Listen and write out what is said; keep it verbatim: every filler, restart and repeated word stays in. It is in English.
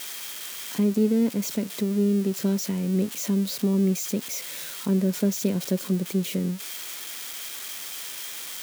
I didn't expect to win because I made some small mistakes on the first day of the competition.